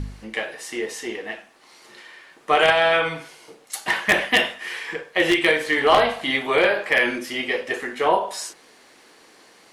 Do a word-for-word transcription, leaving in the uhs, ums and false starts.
and get the C S C in it. But um, as you go through life, you work and you get different jobs.